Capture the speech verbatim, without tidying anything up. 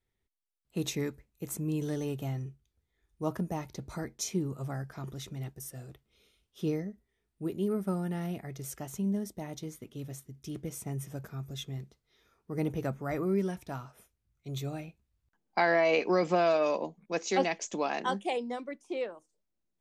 Hey Troop, it's me, Lily, again. Welcome back to part two of our accomplishment episode. Here, Whitney Reveau and I are discussing those badges that gave us the deepest sense of accomplishment. We're going to pick up right where we left off. Enjoy. All right, Reveau, what's your okay. next one? Okay, number two.